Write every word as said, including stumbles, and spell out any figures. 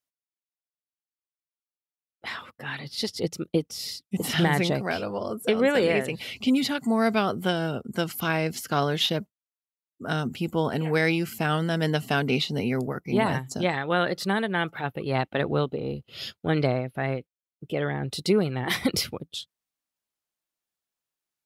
Oh god, it's just it's it's It it's sounds magic. incredible. It It sounds really amazing. is. Can you talk more about the the five scholarship um, people and Yeah. where you found them and the foundation that you're working Yeah, with? So, yeah. Well, it's not a nonprofit yet, but it will be one day if I get around to doing that, which